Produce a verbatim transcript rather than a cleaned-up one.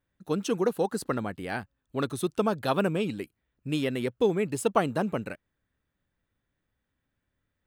கொஞ்சம் கூட ஃபோகஸ் பண்ண மாட்டியா? உனக்கு சுத்தமா கவனமே இல்லை. நீ என்னை எப்பவுமே டிசப்பாயின்ட் தான் பண்ற.